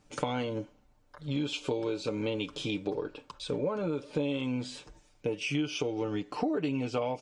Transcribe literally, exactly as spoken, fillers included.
find useful is a mini keyboard. So one of the things that's useful when recording is also